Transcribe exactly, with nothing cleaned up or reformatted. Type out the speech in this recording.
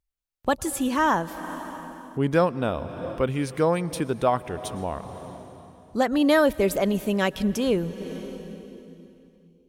What does he have? We don't know, but he's going to the doctor tomorrow. Let me know if there's anything I can do.